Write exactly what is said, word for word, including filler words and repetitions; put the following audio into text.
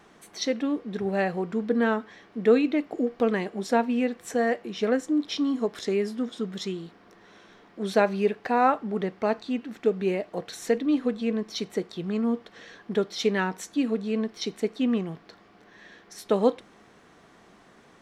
středu druhého dubna dojde k úplné uzavírce železničního přejezdu v Zubří. Uzavírka bude platit v době od sedmi hodin třicet minut do třinácti hodin třicet minut. Z tohoto